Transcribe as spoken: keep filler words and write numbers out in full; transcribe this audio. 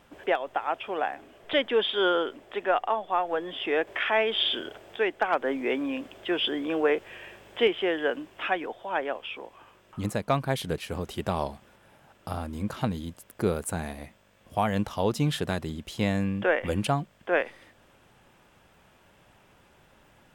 表达出来，这就是这个奥华文学开始最大的原因，就是因为这些人他有话要说。您在刚开始的时候提到，啊、呃，您看了一个在华人淘金时代的一篇文章，对。对